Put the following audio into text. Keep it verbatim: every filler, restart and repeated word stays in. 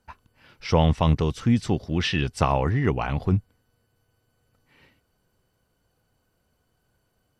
双方都催促胡适早日完婚。